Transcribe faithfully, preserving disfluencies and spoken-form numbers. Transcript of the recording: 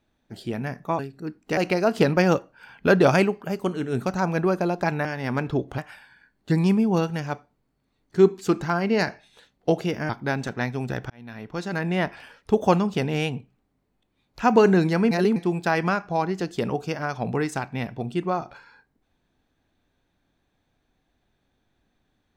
เขียนน่ะก็ใจแกก็เขียนไปเถอะแล้วเดี๋ยวให้ลูกให้คนอื่นๆเขาทำกันด้วยกันแล้วกันนะเนี่ยมันถูกแพ้อย่างนี้ไม่เวิร์กนะครับคือสุดท้ายเนี่ยโอเคผลักดันจากแรงจูงใจภายในเพราะฉะนั้นเนี่ยทุกคนต้องเขียนเองถ้าเบอร์หนึ่งยังไม่มีแรงจูงใจมากพอที่จะเขียน โอ เค อาร์ ของบริษัทเนี่ยผมคิดว่า